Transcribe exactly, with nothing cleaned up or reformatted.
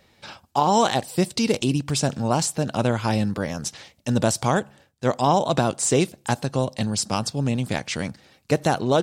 All at fifty to eighty percent less than other high-end brands. And the best part? They're all about safe, ethical, and responsible manufacturing. Get that